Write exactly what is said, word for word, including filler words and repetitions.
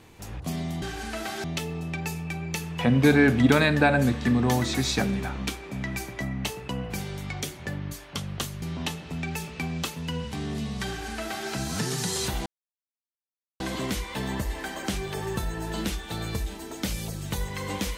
밴드를 밀어낸다는 느낌으로 실시합니다.